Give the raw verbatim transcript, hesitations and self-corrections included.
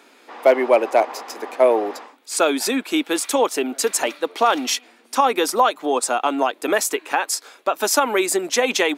very well adapted to the cold. So zookeepers taught him to take the plunge. Tigers like water, unlike domestic cats, but for some reason J J